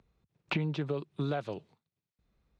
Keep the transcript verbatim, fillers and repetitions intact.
Gingival level.